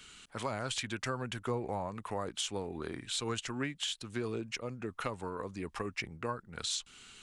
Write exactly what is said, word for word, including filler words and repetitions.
At last he determined to go on quite slowly, so as to reach the village under cover of the approaching darkness.